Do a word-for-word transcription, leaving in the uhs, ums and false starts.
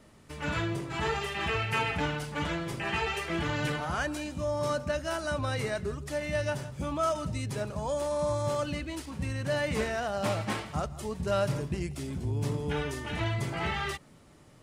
anigoo dagaalamaya dhulkayaga xuma u diidan oo libin ku diriraya haku daad dhigaygo